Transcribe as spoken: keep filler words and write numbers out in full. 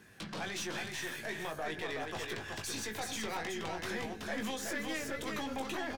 Allez chérie, aide-moi à barricader la porte. Si ces factures arrivent à entrer, elles vont saigner notre compte bancaire.